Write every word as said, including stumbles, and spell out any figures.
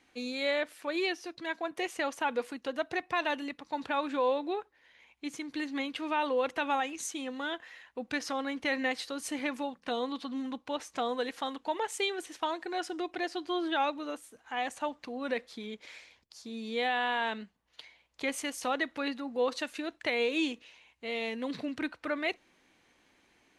E foi isso que me aconteceu, sabe? Eu fui toda preparada ali pra comprar o jogo e simplesmente o valor tava lá em cima, o pessoal na internet todo se revoltando, todo mundo postando ali, falando: como assim? Vocês falam que não ia subir o preço dos jogos a a essa altura, que, que ia, que ia ser só depois do Ghost of Yotei, é, não cumpre o que prometeu.